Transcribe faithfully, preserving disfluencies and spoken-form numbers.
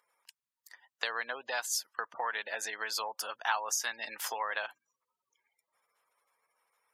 There were no deaths reported as a result of Allison in Florida.